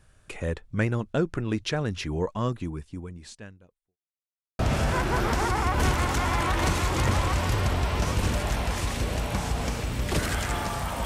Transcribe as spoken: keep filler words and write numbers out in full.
Ked may not openly challenge you or argue with you when you stand up.